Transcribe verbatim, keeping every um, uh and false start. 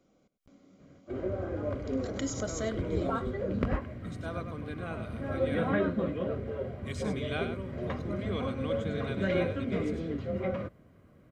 Satisfacer el bien. Estaba condenada a fallar. Ese milagro ocurrió la noche de Navidad de mil seiscientos.